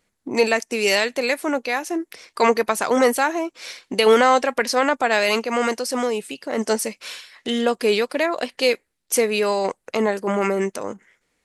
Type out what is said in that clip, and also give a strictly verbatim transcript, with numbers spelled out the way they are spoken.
En la actividad del teléfono que hacen, como que pasa un mensaje de una a otra persona para ver en qué momento se modifica. Entonces, lo que yo creo es que se vio en algún momento.